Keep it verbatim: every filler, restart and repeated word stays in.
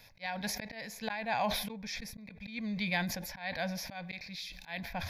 Ja, und das Wetter ist leider auch so beschissen geblieben die ganze Zeit. Also es war wirklich einfach